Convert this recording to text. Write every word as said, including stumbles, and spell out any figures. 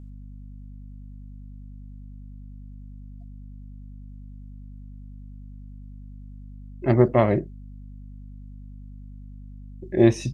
Un peu pareil. Et si